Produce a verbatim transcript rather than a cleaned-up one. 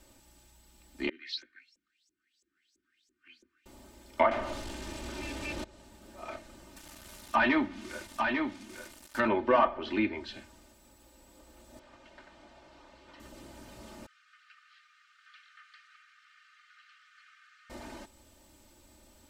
The eighties. What? Uh, I knew, uh, I knew uh, Colonel Brock was leaving, sir.